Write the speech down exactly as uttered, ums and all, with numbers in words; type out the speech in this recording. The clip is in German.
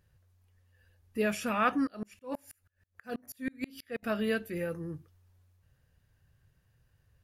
Der Schaden am Stoff kann zügig repariert werden.